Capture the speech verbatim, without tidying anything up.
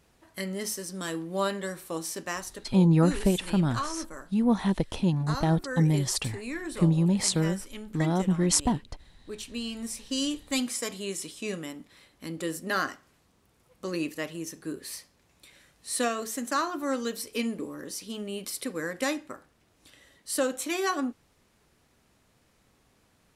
And this is my wonderful Sebastopol In your fate from us, Oliver. You will have a king without Oliver a minister, whom you may serve, love, and respect. Me, which means he thinks that he is a human and does not believe that he's a goose. So since Oliver lives indoors, he needs to wear a diaper. So today I'm